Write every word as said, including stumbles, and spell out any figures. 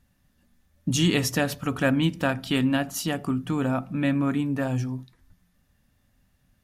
Ĝi estas proklamita kiel nacia kultura memorindaĵo.